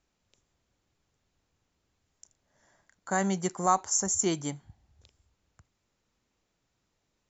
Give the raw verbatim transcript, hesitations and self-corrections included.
камеди клаб соседи